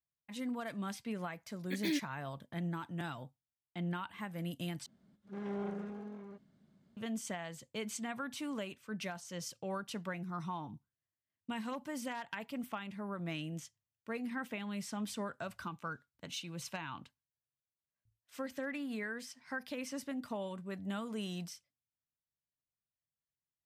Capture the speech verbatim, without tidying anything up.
Imagine what it must be like to lose a child and not know and not have any answer. Even says, it's never too late for justice or to bring her home. My hope is that I can find her remains, bring her family some sort of comfort that she was found. For thirty years, her case has been cold with no leads